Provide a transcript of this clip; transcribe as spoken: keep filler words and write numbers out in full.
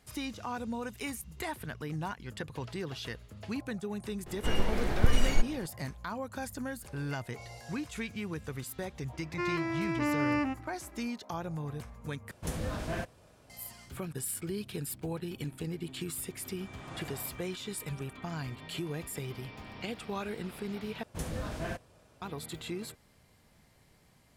Siege Automotive is definitely not your typical dealership. We've been doing things different for over thirty-eight years, and our customers love it. We treat you with the respect and dignity you deserve. Prestige Automotive. When From the sleek and sporty Infiniti Q sixty to the spacious and refined Q X eighty, Edgewater Infiniti has models to choose